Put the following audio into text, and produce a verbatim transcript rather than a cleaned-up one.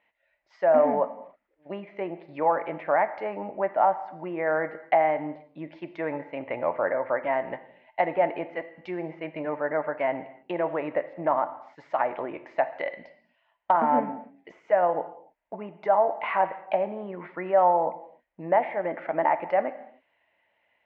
So we think you're interacting with us weird, and you keep doing the same thing over and over again. And again, it's doing the same thing over and over again in a way that's not societally accepted. Um, mm-hmm. So we don't have any real measurement from an academic